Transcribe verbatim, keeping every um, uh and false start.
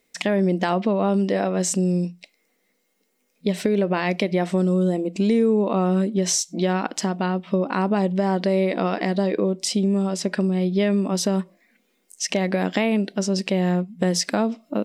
skrev i min dagbog om det, og var sådan, jeg føler bare ikke, at jeg får noget af mit liv, og jeg, jeg tager bare på arbejde hver dag, og er der i otte timer, og så kommer jeg hjem, og så skal jeg gøre rent, og så skal jeg vaske op, og